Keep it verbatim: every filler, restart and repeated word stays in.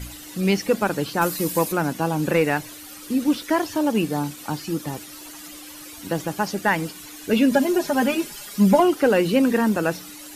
més que per deixar el seu poble natal enrere i buscar-se la vida a ciutat. Des de fa set anys, l'Ajuntament de Sabadell vol que la gent gran de les